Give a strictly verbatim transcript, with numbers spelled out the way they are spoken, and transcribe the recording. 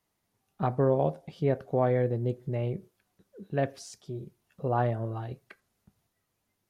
Abroad, he acquired the nickname "Levski", "lion-like".